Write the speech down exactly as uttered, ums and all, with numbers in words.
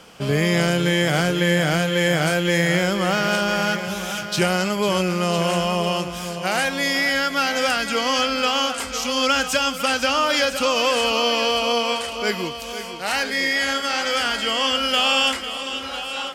আলে আলে আলে আলে আলে আমার জান বলল علی من وجه الله صورتم فدای تو بگو علی من وجه الله